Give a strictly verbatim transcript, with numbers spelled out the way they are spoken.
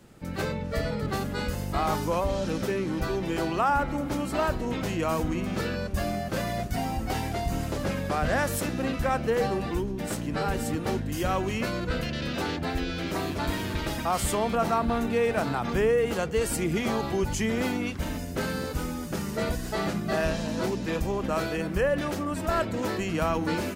Agora eu tenho do meu lado um blues lá do Piauí. Parece brincadeira um blues que nasce no Piauí. A sombra da mangueira na beira desse rio Puti. É o terror da Vermelho, blues lá do Piauí.